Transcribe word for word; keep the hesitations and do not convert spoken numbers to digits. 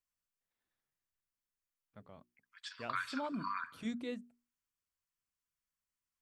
なんか、休まん、休憩、